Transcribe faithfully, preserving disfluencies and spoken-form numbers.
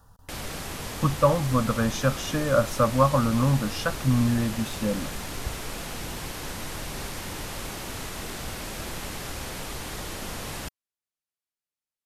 Autant vaudrait chercher à savoir le nom de chaque nuée du ciel.